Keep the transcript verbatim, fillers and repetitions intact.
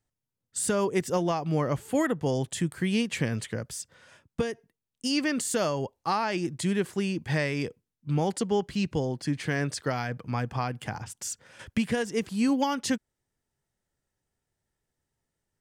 So it's a lot more affordable to create transcripts. But even so, I dutifully pay multiple people to transcribe my podcasts. Because if you want to